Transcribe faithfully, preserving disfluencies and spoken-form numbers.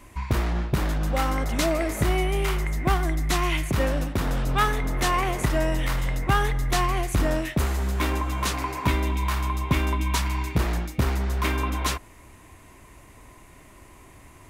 Wild horses run faster, run faster, run faster.